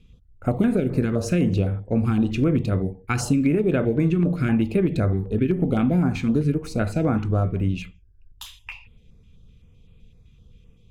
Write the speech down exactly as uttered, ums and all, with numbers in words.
Kakwenzi Rukira Basaija omuhandiki w'ebitabo asingire ebirabo bingi mu kuhandika ebitabo ebiri kugamba aha nshonga eziri kusaasa abantu ba buriijo.